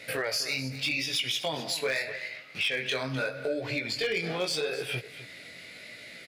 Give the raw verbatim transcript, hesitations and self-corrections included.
for us in Jesus' response, where he showed John that all he was doing was a